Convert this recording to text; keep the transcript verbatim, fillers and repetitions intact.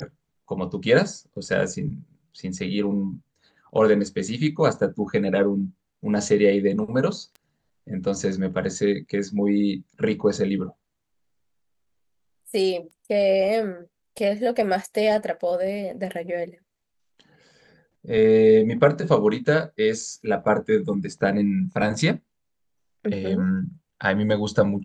como tú quieras, o sea, sin, sin seguir un orden específico, hasta tú generar un, una serie ahí de números. Entonces me parece que es muy rico ese libro. Sí, ¿qué, qué es lo que más te atrapó de, de Rayuela? Eh, mi parte favorita es la parte donde están en Francia. Eh, Ujú. a mí me gusta mucho